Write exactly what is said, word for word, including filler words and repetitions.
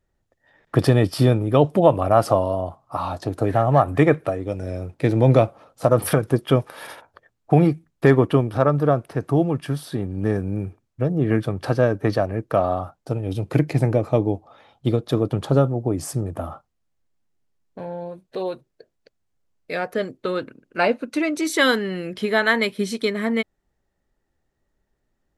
그 전에 지연이가 업보가 많아서, 아, 저기 더 이상 하면 안 되겠다, 이거는. 그래서 뭔가 사람들한테 좀 공익되고 좀 사람들한테 도움을 줄 수 있는 그런 일을 좀 찾아야 되지 않을까. 저는 요즘 그렇게 생각하고 이것저것 좀 찾아보고 있습니다. 어, 또, 여하튼 또 라이프 트랜지션 기간 안에 계시긴 하네.